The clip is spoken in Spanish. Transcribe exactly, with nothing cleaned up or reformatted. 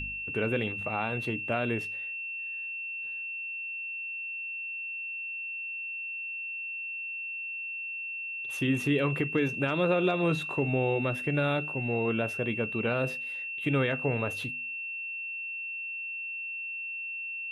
caricaturas de la infancia y tales. Sí, sí, aunque pues nada más hablamos como, más que nada, como las caricaturas que uno veía como más chico.